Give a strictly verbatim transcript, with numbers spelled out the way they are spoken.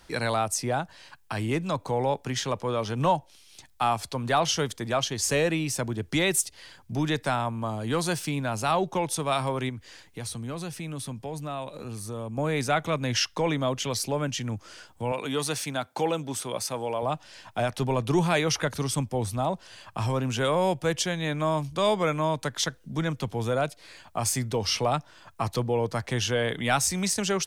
relácia a jedno kolo prišiel a povedal, že no, a v tom ďalšej, v tej ďalšej sérii sa bude piecť, bude tam Jozefína Záukolcová, hovorím, ja som Jozefínu som poznal z mojej základnej školy, ma učila slovenčinu, Jozefína Kolembusová sa volala a ja to bola druhá Jožka, ktorú som poznal a hovorím, že o, pečenie, no dobre, no tak však budem to pozerať, asi došla a to bolo také, že ja si myslím, že už